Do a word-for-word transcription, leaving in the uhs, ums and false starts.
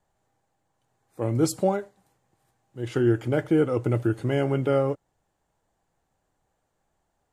From this point, make sure you're connected, open up your command window.